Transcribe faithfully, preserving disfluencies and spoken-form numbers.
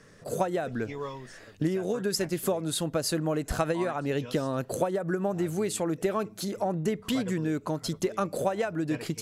Incroyable. Les héros de cet effort ne sont pas seulement les travailleurs américains, incroyablement dévoués sur le terrain qui, en dépit d'une quantité incroyable de critiques,